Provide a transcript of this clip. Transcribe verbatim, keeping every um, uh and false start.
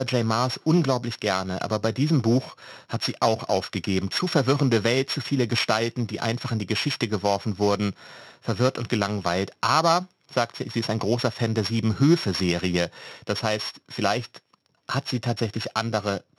J. Maas unglaublich gerne, aber bei diesem Buch hat sie auch aufgegeben. Zu verwirrende Welt, zu viele Gestalten, die einfach in die Geschichte geworfen wurden, verwirrt und gelangweilt. Aber, sagt sie, sie ist ein großer Fan der Sieben-Höfe-Serie. Das heißt, vielleicht hat sie tatsächlich andere